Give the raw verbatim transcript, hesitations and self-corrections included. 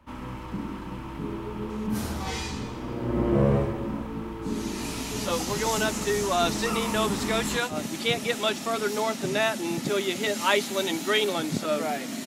So we're going up to uh, Sydney, Nova Scotia. Uh, you can't get much further north than that until you hit Iceland and Greenland. So. Right.